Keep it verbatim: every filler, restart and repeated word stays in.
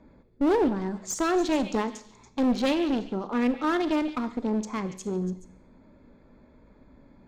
Meanwhile, Sanjay Dutt and Jay Lethal are an on-again, off-again tag team.